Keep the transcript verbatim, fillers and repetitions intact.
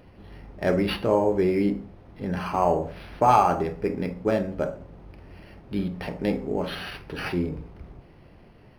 Every store varied in how far their picnic went, but the technique was the same.